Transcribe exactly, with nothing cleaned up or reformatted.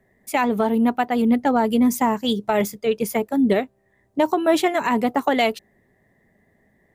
Si Alvaro yung napatayo na tawagin ng Saki para sa thirty seconder na commercial ng Agatha Collection.